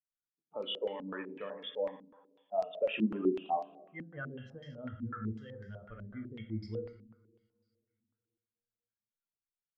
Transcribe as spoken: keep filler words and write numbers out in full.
post-storm or even during a storm, uh, especially when it's possible. Yeah, I understand. I'm not sure if you're saying or not, but I do think these lists